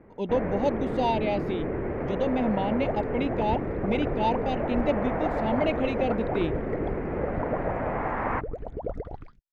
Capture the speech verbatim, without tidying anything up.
ਉਦੋਂ ਬਹੁਤ ਗੁੱਸਾ ਆ ਰਿਹਾ ਸੀ ਜਦੋਂ ਮਹਿਮਾਨ ਨੇ ਆਪਣੀ ਕਾਰ ਮੇਰੀ ਕਾਰ ਪਾਰਕਿੰਗ ਦੇ ਬਿਲਕੁਲ ਸਾਹਮਣੇ ਖੜੀ ਕਰ ਦਿੱਤੀ।